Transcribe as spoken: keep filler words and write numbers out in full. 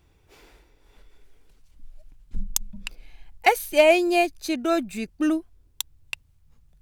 Esiae nye Tsiɖodzoe kplu.